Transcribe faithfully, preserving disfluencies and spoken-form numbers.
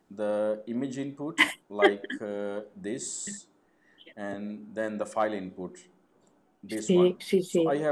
the image input like uh, this, and then the file input, this sí, one. Sí, sí. So I have